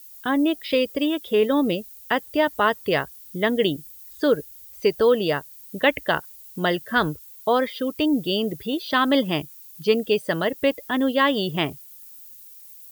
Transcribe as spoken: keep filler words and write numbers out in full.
अन्य क्षेत्रीय खेलों में अत्या पात्या, लंगड़ी, सुर, सितोलिया, गटका, मलखंभ और शूटिंग गेंद भी शामिल हैं, जिनके समर्पित अनुयायी हैं।